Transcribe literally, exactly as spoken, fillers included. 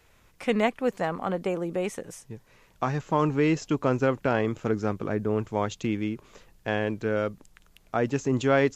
connect with them on a daily basis. Yeah. I have found ways to conserve time. For example, I don't watch T V, and uh, I just enjoy